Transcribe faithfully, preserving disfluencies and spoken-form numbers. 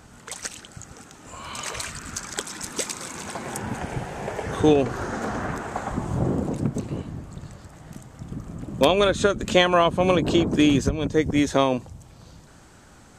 Cool. Well, I'm going to shut the camera off. I'm going to keep these. I'm going to take these home.